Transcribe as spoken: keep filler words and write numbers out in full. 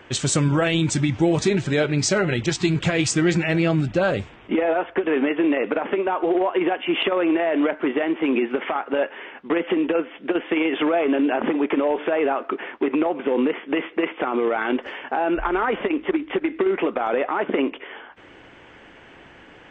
is for some rain to be brought in for the opening ceremony, just in case there isn't any on the day. Yeah, that's good of him, isn't it? But I think that what he's actually showing there and representing is the fact that Britain does does see its rain, and I think we can all say that with knobs on this this this time around. Um, and I think, to be to be brutal about it, I think